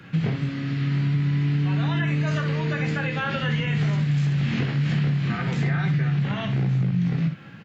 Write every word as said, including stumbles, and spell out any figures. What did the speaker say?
Madonna, che cosa brutta che sta arrivando da dietro. Una bianca? No.